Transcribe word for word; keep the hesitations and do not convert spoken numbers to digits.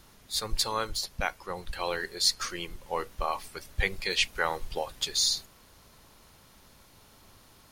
Sometimes the background color is cream or buff with pinkish brown blotches.